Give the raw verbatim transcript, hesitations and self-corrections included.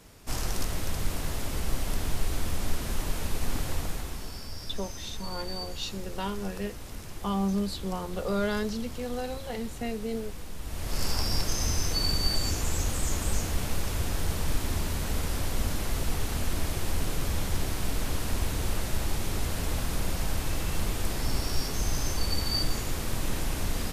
Çok şahane olur. Şimdiden böyle ağzım sulandı. Öğrencilik yıllarımda en sevdiğim